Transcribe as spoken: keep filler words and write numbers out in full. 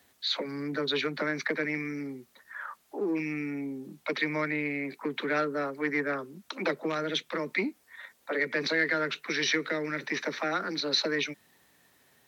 som dels ajuntaments que tenim un patrimoni cultural, de, vull dir, de, de quadres propi, perquè pensa que cada exposició que un artista fa ens cedeix un